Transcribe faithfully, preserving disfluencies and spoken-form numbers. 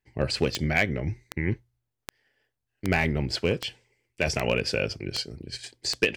or Switch Magnum. Hmm? Magnum Switch. That's not what it says. I'm just, I'm just spitting